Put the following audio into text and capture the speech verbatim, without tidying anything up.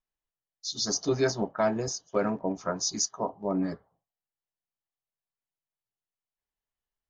Sus estudios vocales fueron con Francisco Bonet.